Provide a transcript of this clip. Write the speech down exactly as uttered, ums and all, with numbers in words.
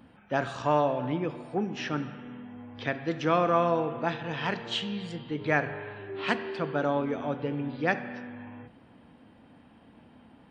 در خانه خونشان کرده جا را بهر هر چیز دگر، حتی برای آدمیت